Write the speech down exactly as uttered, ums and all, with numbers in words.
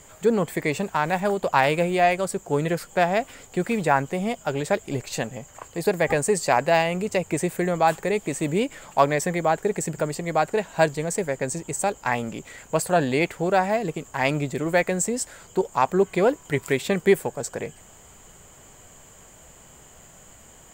जो नोटिफिकेशन आना है वो तो आएगा ही आएगा, उसे कोई नहीं रोक सकता है, क्योंकि जानते हैं अगले साल इलेक्शन है, तो इस बार वैकेंसीज ज़्यादा आएंगी। चाहे किसी फील्ड में बात करें, किसी भी ऑर्गेनाइजेशन की बात करें, किसी भी कमीशन की बात करें, हर जगह से वैकेंसीज इस साल आएंगी। बस थोड़ा लेट हो रहा है लेकिन आएंगी ज़रूर वैकेंसीज, तो आप लोग केवल प्रिपरेशन पे फोकस करें।